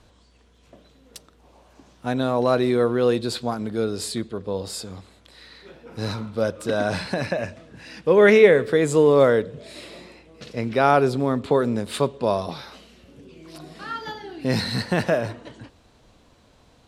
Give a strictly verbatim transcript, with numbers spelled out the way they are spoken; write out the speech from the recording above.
I know a lot of you are really just wanting to go to the Super Bowl, so, but, uh, but we're here, praise the Lord. And God is more important than football. Hallelujah.